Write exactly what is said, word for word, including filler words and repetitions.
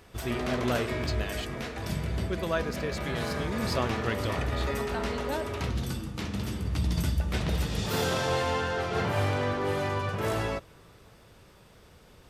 The Adelaide International. With the latest S B S News, I'm Greg Dykes.